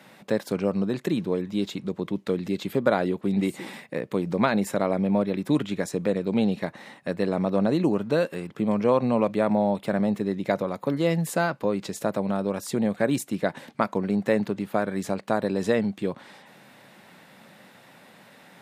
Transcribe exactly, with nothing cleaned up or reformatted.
Terzo giorno del Triduo, il dieci, dopo tutto il dieci febbraio, quindi sì. eh, poi domani sarà la memoria liturgica, sebbene domenica, eh, della Madonna di Lourdes. Eh, il primo giorno lo abbiamo chiaramente dedicato all'accoglienza, poi c'è stata un'adorazione eucaristica, ma con l'intento di far risaltare l'esempio